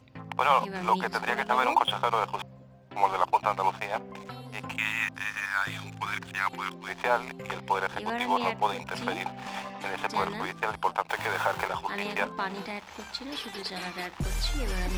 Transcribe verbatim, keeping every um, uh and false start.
Bueno, lo que tendría que saber un consejero de justicia como el de la Junta de Andalucía es que eh, hay un poder que se llama Poder Judicial y el Poder Ejecutivo no puede interferir en ese Poder Judicial y por tanto hay que dejar que la justicia